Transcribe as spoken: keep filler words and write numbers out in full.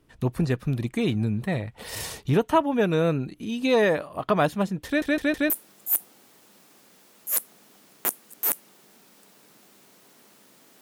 높은 제품들이 꽤 있는데 이렇다 보면은 이게 아까 말씀하신 트레 트레 트레 트레